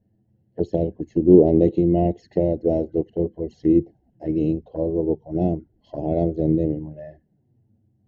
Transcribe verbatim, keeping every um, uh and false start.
پسر کوچولو اندکی مکث کرد و از دکتر پرسید اگه این کار رو بکنم خواهرم زنده میمونه؟